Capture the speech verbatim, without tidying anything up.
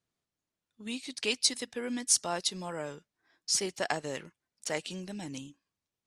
“We could get to the Pyramid Spy tomorrow,” said the other, taking the money.